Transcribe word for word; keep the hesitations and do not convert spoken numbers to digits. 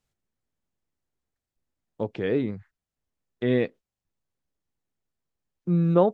Ok. Eh, no